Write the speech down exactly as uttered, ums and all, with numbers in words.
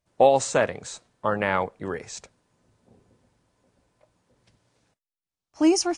All settings are now erased. Please refer